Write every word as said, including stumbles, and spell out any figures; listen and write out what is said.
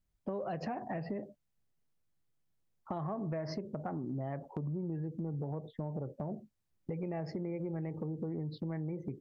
तो अच्छा ऐसे, हाँ हाँ, वैसे पता मैं खुद भी म्यूजिक में बहुत शौक रखता हूँ, लेकिन ऐसी नहीं है कि मैंने कभी कोई इंस्ट्रूमेंट नहीं सीखा।